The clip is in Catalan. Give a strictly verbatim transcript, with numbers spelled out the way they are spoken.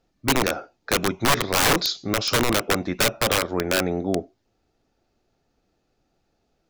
Vinga, que vuit mil rals no són una quantitat per a arruïnar ningú.